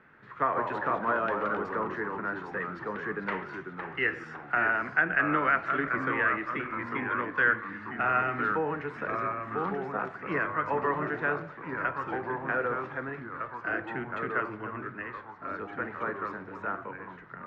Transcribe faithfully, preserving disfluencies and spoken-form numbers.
It just caught my eye when I was going through the financial statements, going through the notes. Yes, um, and, and no, absolutely. So yeah, you've seen you've seen the note there. Um, four hundred, is it four hundred staff? Yeah, over one hundred thousand. Yeah, absolutely. Out of how many? Uh, two two thousand one hundred and eight. Uh, so twenty-five percent of staff over one hundred grand.